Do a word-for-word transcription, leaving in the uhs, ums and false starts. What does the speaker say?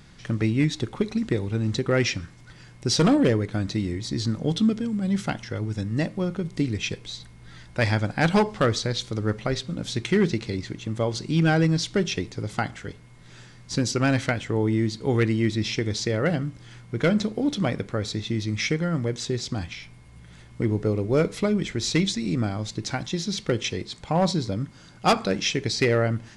can be used to quickly build an integration. The scenario we're going to use is an automobile manufacturer with a network of dealerships. They have an ad hoc process for the replacement of security keys, which involves emailing a spreadsheet to the factory. Since the manufacturer already uses Sugar C R M, we're going to automate the process using Sugar and WebSphere Smash. We will build a workflow which receives the emails, detaches the spreadsheets, parses them, updates Sugar C R M